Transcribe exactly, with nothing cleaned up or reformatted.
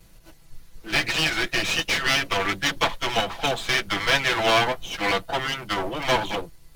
L'église est située dans le département français de Maine-et-Loire, sur la commune de Roumarzon.